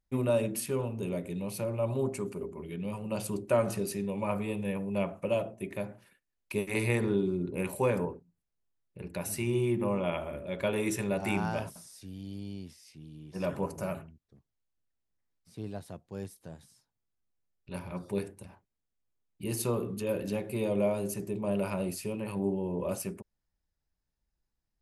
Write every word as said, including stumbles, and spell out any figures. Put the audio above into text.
una adicción de la que no se habla mucho, pero porque no es una sustancia, sino más bien es una práctica, que es el, el juego, el casino, la, acá le dicen la Ah, timba, sí, sí, el sí, apostar, manito. Sí, las apuestas. las apuestas. Y eso, ya, ya que hablaba de ese tema de las adicciones, hubo hace